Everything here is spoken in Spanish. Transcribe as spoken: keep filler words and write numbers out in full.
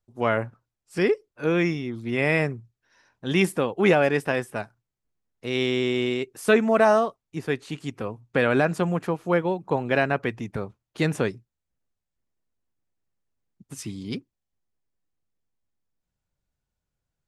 Where. ¿Sí? Uy, bien. Listo. Uy, a ver, esta, esta. Eh, soy morado y soy chiquito, pero lanzo mucho fuego con gran apetito. ¿Quién soy? Sí.